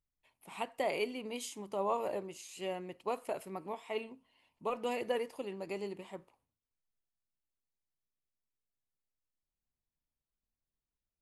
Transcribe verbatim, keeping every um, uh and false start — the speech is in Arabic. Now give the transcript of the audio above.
فحتى اللي مش متو... مش متوفق في مجموع حلو برضه هيقدر يدخل المجال اللي بيحبه.